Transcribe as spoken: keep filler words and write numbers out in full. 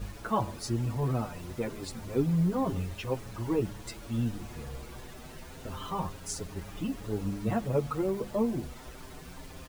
'Cause in Horai there is no knowledge of great evil. The hearts of the people never grow old.